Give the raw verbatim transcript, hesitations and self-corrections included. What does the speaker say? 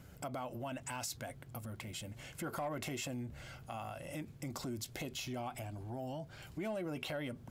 about one aspect of rotation. If your call rotation uh, in, includes pitch, yaw, and roll, we only really care,